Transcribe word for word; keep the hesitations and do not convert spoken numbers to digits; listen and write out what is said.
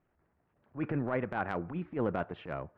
We can write about how we feel about the show,